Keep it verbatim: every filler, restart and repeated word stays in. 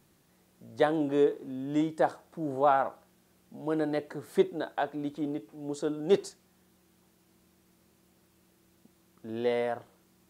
jàng li tax pouvoir mën a nekk fitna ak li ci nit musal nit leer